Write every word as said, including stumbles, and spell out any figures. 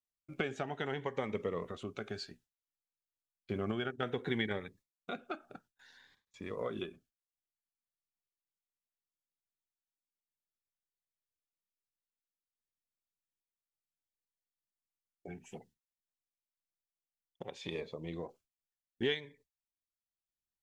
pensamos que no es importante, pero resulta que sí. Si no, no hubieran tantos criminales. Sí, oye. Exacto. Así es, amigo. Bien,